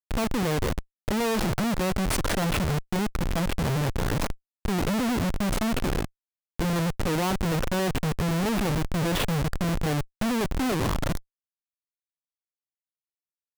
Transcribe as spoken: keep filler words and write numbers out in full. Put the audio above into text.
cultivated, and there is an unbroken succession of new professional members who immediately concentrate in the proactive encouragement and miserable condition of the company under the P O I.